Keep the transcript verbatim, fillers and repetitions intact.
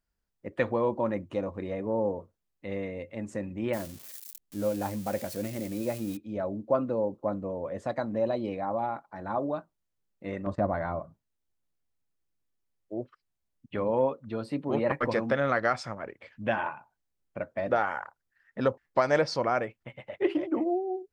Este juego con el que los griegos eh, encendían lo- las embarcaciones enemigas y, y aun cuando, cuando esa candela llegaba al agua, eh, no se apagaba. Uf, Yo, yo si uf, pudiera escoger aprovechaste un... en la casa, marica. Da, respeta. Da, en los paneles solares. No.